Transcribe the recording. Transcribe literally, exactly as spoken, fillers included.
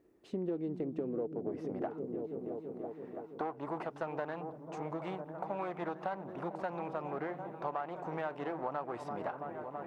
핵심적인 쟁점으로 보고 있습니다. 또 미국 협상단은 중국이 콩을 비롯한 미국산 농산물을 더 많이 구매하기를 원하고 있습니다.